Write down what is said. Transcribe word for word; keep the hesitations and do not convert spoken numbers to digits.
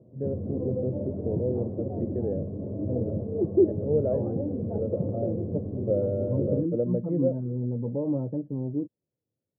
ده بس كنت اشوف والله ومش عارف ايه كده يعني. ايوه كان هو اللي عايز يمشي بس. اه بالظبط. ف... فلما جه بقى ان باباه ما كانش موجود